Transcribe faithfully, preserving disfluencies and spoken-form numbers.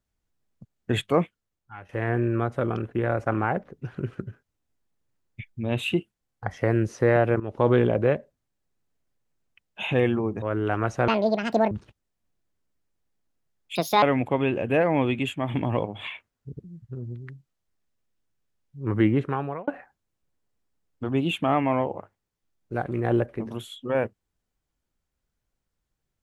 قشطة. عشان مثلا فيها سماعات. ماشي. عشان سعر مقابل الأداء. حلو ده. ولا مثلا بيجي معاها كيبورد. مش السعر مقابل الأداء وما بيجيش معاه مراوح. ما بيجيش معاه مراوح. ما بيجيش معاه مراوح. لا، مين قال لك كده؟ بروسوات.